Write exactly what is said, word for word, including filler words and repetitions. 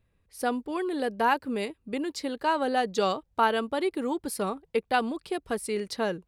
सम्पूर्ण लद्दाखमे बिनु छिलका वला जौ पारम्परिक रूपसँ एकटा मुख्य फसिल छल।